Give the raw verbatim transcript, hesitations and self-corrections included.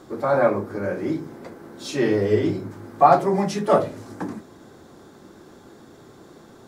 Executarea lucrării cei patru muncitori.